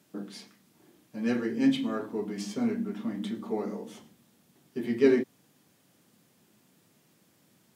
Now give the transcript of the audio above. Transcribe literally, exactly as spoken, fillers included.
and every inch mark will be centered between two coils. If you get a